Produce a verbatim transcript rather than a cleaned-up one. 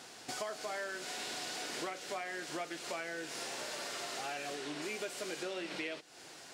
car fires, brush fires, rubbish fires. Uh, it'll leave us some ability to be able